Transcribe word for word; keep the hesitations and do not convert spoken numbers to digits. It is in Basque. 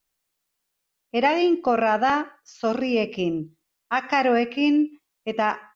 Eraginkorra da zorriekin, akaroekin eta